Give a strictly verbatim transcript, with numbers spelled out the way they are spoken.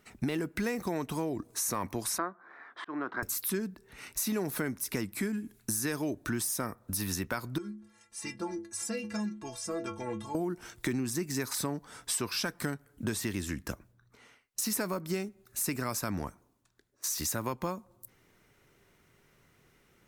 Mais le plein contrôle, cent pour cent, sur notre attitude, si l'on fait un petit calcul, zéro plus cent divisé par deux, c'est donc cinquante pour cent de contrôle que nous exerçons sur chacun de ces résultats. Si ça va bien, c'est grâce à moi. Si ça va pas,